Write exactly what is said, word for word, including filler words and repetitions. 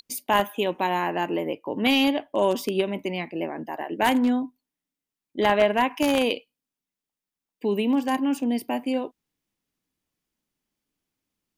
espacio para darle de comer o si yo me tenía que levantar al baño. La verdad que pudimos darnos un espacio